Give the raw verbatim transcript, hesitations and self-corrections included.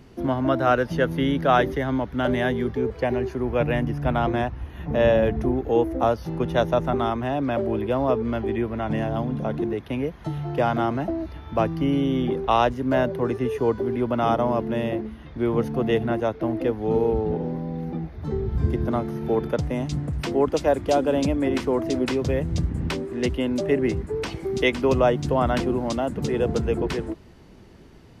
मोहम्मद हारिस शफीक। आज से हम अपना नया यूट्यूब चैनल शुरू कर रहे हैं जिसका नाम है टू ऑफ अस, कुछ ऐसा सा नाम है, मैं भूल गया हूँ। अब मैं वीडियो बनाने आया हूँ, जाके देखेंगे क्या नाम है। बाकी आज मैं थोड़ी सी शॉर्ट वीडियो बना रहा हूँ, अपने व्यूवर्स को देखना चाहता हूँ कि वो कितना सपोर्ट करते हैं। सपोर्ट तो खैर क्या करेंगे मेरी शॉर्ट सी वीडियो पे, लेकिन फिर भी एक दो लाइक तो आना शुरू होना है, तो फिर बंदे को फिर